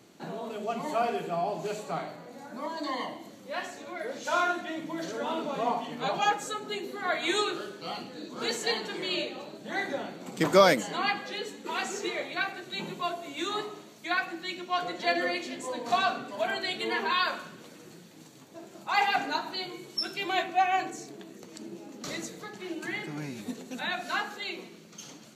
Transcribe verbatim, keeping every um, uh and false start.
Only one side is all this time. No, no. Yes, you were. You're tired of being pushed around by people. I want something for our youth. Listen to me. You're done. Keep going. It's not just us here. You have to think about the youth. You have to think about the generations to come. What are they going to have? I have nothing. Look at my pants. It's freaking ripped. I have nothing.